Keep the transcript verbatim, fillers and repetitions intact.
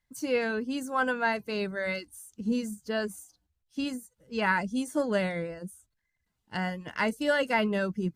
too. He's one of my favorites. He's just, he's, yeah, he's hilarious. And I feel like I know people